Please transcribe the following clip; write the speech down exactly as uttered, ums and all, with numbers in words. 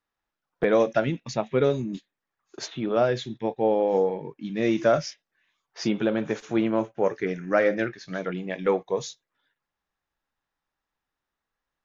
Pero también, o sea, fueron ciudades un poco inéditas. Simplemente fuimos porque en Ryanair, que es una aerolínea low cost,